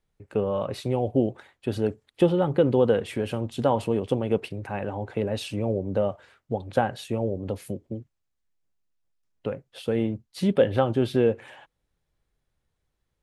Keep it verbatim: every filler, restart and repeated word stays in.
个新用户，就是就是让更多的学生知道说有这么一个平台，然后可以来使用我们的网站，使用我们的服务。对，所以基本上就是